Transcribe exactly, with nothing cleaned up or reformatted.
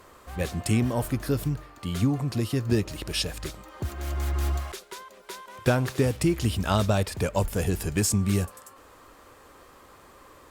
werden Themen aufgegriffen, die Jugendliche wirklich beschäftigen. Dank der täglichen Arbeit der Opferhilfe wissen wir,